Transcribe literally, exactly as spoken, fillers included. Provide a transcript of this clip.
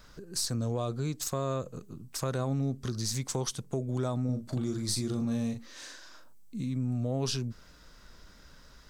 се налага и това, това реално предизвиква още по-голямо поляризиране и може